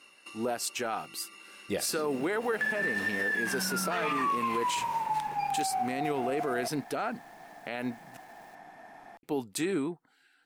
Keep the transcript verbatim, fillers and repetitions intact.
less jobs. Yes. So where we're heading here is a society in which just manual labor isn't done. And people do